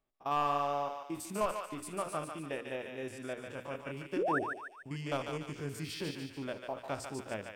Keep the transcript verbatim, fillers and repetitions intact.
uh, it's not it's not something that that there's like macam pada kita, oh, we are going to transition into like podcast full time.